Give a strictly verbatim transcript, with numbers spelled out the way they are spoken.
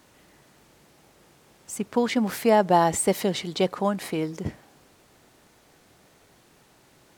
סיפור שמופיע בספר של ג'ק הורנפילד,